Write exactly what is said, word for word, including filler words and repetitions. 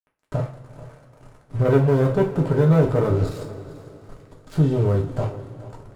誰も雇ってくれないからです。主人は言った。